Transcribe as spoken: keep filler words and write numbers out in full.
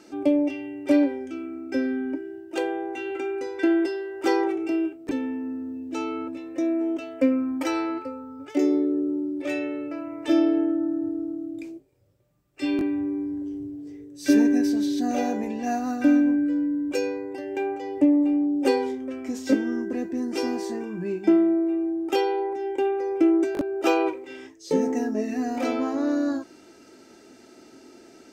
Sé que sos a mi lado, que siempre piensas en mí. Sé que me amas.